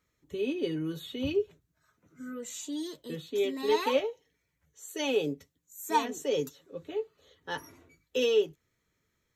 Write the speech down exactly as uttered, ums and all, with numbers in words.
થી ઋષિ ઋષિ ઋષિ એટલે કે સેન્ટ સેજ. ઓકે. એ